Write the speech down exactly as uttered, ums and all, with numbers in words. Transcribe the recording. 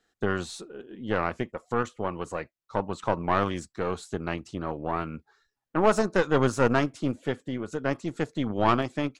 there's, you know, I think the first one was like called was called Marley's Ghost in nineteen oh one. And wasn't that there was a nineteen fifty? Was it nineteen fifty-one? I think